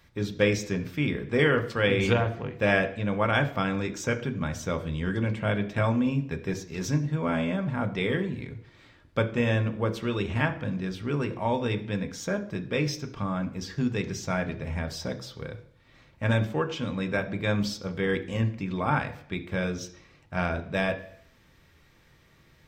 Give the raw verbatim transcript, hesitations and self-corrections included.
is based in fear. They're afraid exactly. that, you know what, I finally accepted myself and you're going to try to tell me that this isn't who I am? How dare you? But then what's really happened is really all they've been accepted based upon is who they decided to have sex with. And unfortunately, that becomes a very empty life because uh, that